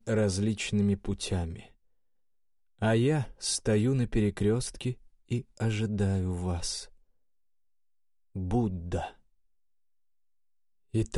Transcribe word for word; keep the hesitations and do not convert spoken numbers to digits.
различными путями. А я стою на перекрестке и ожидаю вас. Будда.